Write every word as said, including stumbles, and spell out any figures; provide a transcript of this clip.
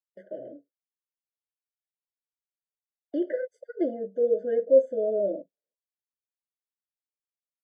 だから、いい感じなんで言うと、それこそ、